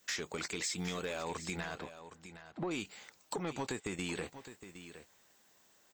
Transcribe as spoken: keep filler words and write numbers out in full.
quel che il Signore ha ordinato. Voi come potete dire?